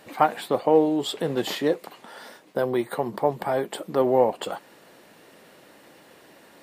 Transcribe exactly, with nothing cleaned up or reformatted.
patch the holes in the ship, then we can pump out the water.